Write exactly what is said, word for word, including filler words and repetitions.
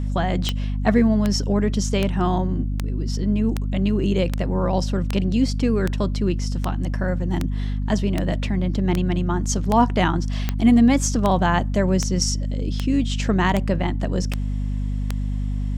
pledge. Everyone was ordered to stay at home. It was a new a new edict that we're all sort of getting used to. We were told two weeks to flatten the curve, and then, as we know, that turned into many, many months of lockdowns. And in the midst of all that, there was this huge traumatic event that was